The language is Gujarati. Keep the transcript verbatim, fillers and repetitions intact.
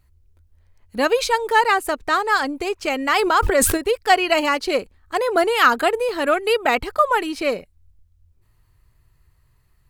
રવિશંકર આ સપ્તાહના અંતે ચેન્નાઈમાં પ્રસ્તુતિ કરી રહ્યા છે અને મને આગળની હરોળની બેઠકો મળી છે!